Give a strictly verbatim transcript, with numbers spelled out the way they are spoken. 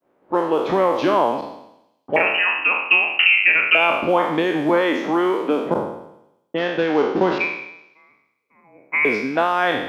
from Latrell Jones. At that point, midway through the and they would push is nine.